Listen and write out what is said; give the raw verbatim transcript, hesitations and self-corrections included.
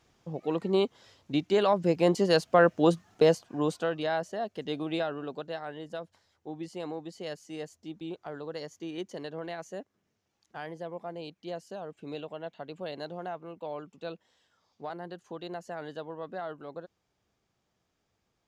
সকলোখিনি detail of vacancies as per post best roaster দিয়া আছে কেটেগৰী আৰু লগতে আনৰিজাৰ্ভ অ' বি চি এম অ' বি চি এছ চি এছ টি পি আৰু লগতে এছ টি এইচ এনেধৰণে আছে আনৰিজাৰ্ভৰ কাৰণে এইটি আছে আৰু ফিমেলৰ কাৰণে থাৰ্টি ফ'ৰ এনেধৰণে আপোনালোকৰ all total one hundred fourteen আছে আনৰিজাৰ্ভৰ বাবে আৰু লগতে